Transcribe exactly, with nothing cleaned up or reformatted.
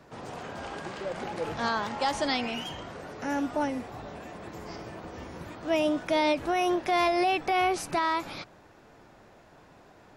हाँ, क्या सुनाएंगे? Point twinkle twinkle little star